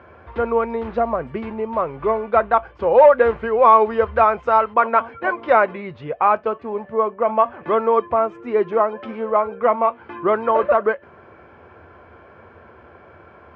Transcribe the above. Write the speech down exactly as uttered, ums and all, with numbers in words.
No no ninja man, beanie man, ground gather. So how them feel one wave dance all banner. Them can't D J, auto-tune programmer. Run out pan stage, rank key, rank grammar. Run out a breath.